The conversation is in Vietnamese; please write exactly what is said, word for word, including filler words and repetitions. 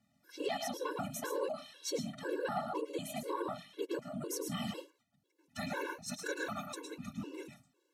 Khi áp dụng khoa bảo hiểm xã hội trên thời báo kinh tế Sài Gòn để kết hợp nội dung này. Thành ra rất cần lao động trong lĩnh vực nông nghiệp.